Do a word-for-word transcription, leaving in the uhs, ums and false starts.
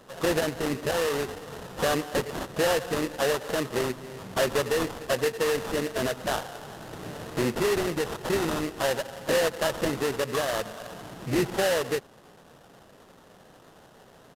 preventing terrorists from exploiting our country as a base of operation and attack, including the screening of air passengers abroad before the